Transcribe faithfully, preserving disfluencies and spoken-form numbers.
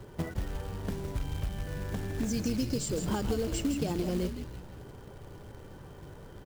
जी TV के show Bhagyalakshmi के आने वाले